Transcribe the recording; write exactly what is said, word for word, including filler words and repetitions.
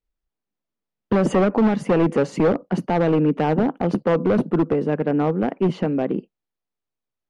La seva comercialització estava limitada als pobles propers a Grenoble i Chambéry.